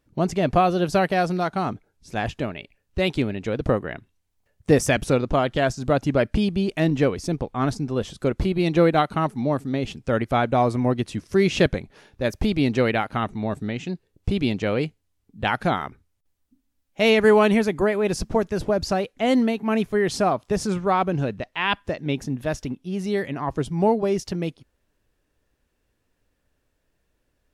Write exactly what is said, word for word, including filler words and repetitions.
Once again, positivesarcasm.com slash donate. Thank you and enjoy the program. This episode of the podcast is brought to you by P B and Joey. Simple, honest, and delicious. Go to P B and Joey dot com for more information. thirty-five dollars or more gets you free shipping. That's P B and Joey dot com for more information. P B and Joey dot com. Hey everyone, here's a great way to support this website and make money for yourself. This is Robinhood, the app that makes investing easier and offers more ways to make